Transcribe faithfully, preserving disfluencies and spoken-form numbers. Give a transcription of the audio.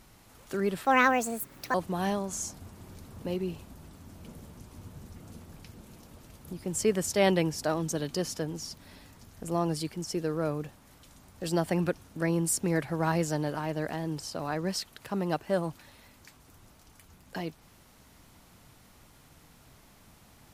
Three to four hours is twelve miles, maybe. You can see the standing stones at a distance, as long as you can see the road. There's nothing but rain-smeared horizon at either end, so I risked coming uphill. I